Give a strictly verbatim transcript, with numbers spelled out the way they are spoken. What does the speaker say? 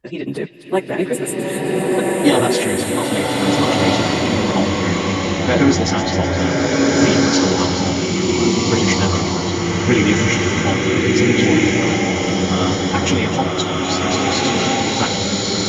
that he didn't do, like Granny Christmas. Yeah, that's true. So not making as much later. But there is the Santa Claus theme that still comes on British memory. Really the official one is in Victoria. Uh, actually, a Hot Tub.